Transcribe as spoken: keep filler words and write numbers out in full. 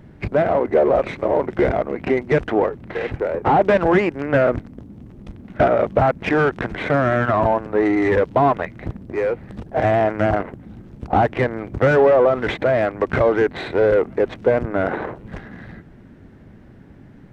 Now we got a lot of snow on the ground. We can't get to work. That's right. I've been reading uh, uh, about your concern on the uh, bombing. Yes. And uh, I can very well understand, because it's uh, it's been uh,